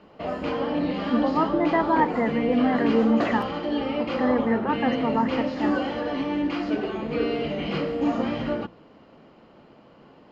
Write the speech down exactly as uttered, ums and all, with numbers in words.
Було б не давати Велімирові меча, повторив Людота слова Шевченка.